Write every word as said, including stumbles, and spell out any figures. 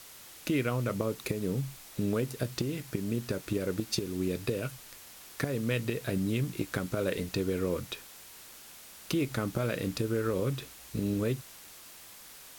Ki roundabout kenyo, ng'wech ati pi mita piero abich wi adek, ka imede anyim i Kampala Entebbe Road. Ki Kampala Entebbe Road, ng'wech